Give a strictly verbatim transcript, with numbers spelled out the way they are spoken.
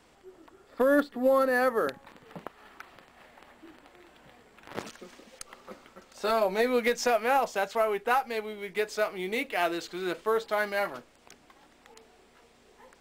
First one ever. So maybe we'll get something else. That's why we thought maybe we would get something unique out of this, because it's the first time ever.